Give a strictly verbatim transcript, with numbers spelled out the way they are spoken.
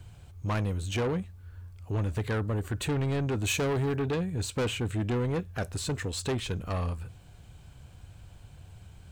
My name is Joey. I want to thank everybody for tuning in to the show here today, especially if you're doing it at the central station of